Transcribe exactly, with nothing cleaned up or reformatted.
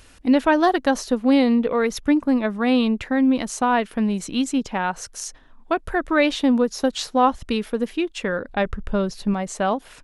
And if I let a gust of wind or a sprinkling of rain turn me aside from these easy tasks, what preparation would such sloth be for the future? I proposed to myself.